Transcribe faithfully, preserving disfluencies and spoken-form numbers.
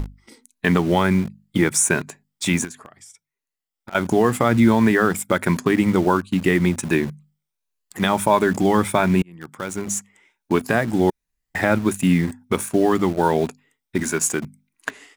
and the one you have sent, Jesus Christ. I have glorified you on the earth by completing the work you gave me to do. Now, Father, glorify me in your presence with that glory I had with you before the world existed.